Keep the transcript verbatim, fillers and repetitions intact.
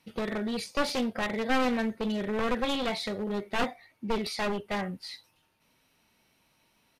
El terrorista s'encarrega de mantenir l'ordre i la seguretat dels habitants.